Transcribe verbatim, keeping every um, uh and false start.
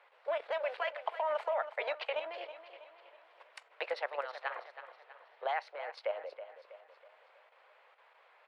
Wait, that would like fall on the floor. Are you kidding me? Because everyone else dies. Last man standing.